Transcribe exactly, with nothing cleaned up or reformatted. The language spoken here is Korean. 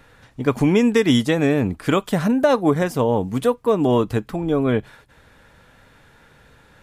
그러니까 국민들이 이제는 그렇게 한다고 해서 무조건 뭐 대통령을